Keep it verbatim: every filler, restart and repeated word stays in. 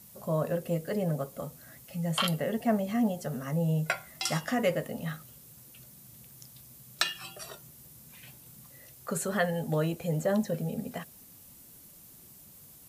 이렇게 끓이는 것도 괜찮습니다. 이렇게 하면 향이 좀 많이 약화되거든요. 구수한 모이 된장 조림입니다.